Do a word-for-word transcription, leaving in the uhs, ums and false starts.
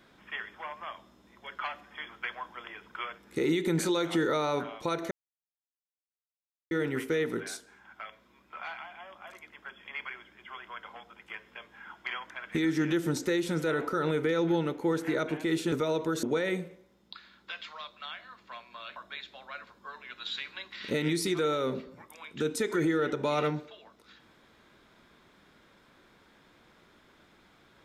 series. Well, no. What caused the series was they weren't really as good. Okay, you can select your uh, podcast here and your favorites. Um, I, I, I think it's the impression anybody was, is really going to hold it against them. We don't kind of. Here's your different stations that are currently available, and of course the application developers way. That's Rob Nyer from uh, our baseball writer from earlier this evening. And you see the the ticker here at the bottom.